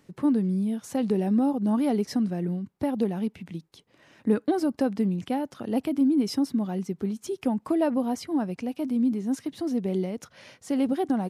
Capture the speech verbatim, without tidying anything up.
Point de mire, celle de la mort d'Henri-Alexandre Vallon, père de la République. Le onze octobre deux mille quatre, l'Académie des sciences morales et politiques, en collaboration avec l'Académie des inscriptions et belles-lettres, célébrait dans la